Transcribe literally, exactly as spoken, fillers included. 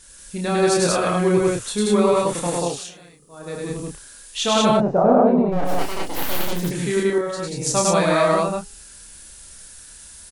He knows that I am worth too well for false shame by that it would shine on his own inferiority in some way or other.